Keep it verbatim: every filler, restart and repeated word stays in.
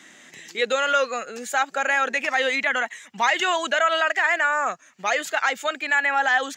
ये दोनों लोग साफ कर रहे हैं और देखिए भाई ईटा डोरा भाई जो उधर वाला लड़का है ना भाई उसका आईफोन किनाने वाला है।